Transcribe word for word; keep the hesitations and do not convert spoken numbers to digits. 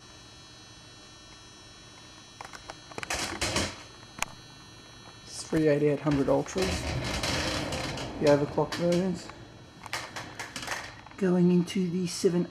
It's three eighty-eight hundred Ultras, the overclock versions. Going into the seven